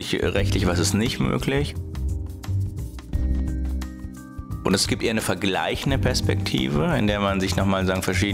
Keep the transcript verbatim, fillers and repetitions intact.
rechtlich, was ist nicht möglich. Und es gibt eher eine vergleichende Perspektive, in der man sich nochmal sagen, verschiedene